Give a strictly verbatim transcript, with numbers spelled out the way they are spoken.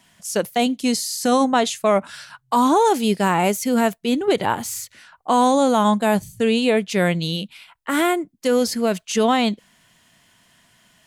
So thank you so much for all of you guys who have been with us all along our three-year journey and those who have joined